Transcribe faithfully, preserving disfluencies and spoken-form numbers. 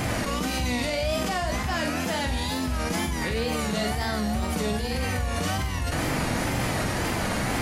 L'école famille et les âmes mentionnées.